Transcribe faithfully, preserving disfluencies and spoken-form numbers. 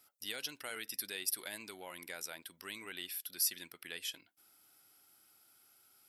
The urgent priority today is to end the war in Gaza and to bring relief to the civilian population.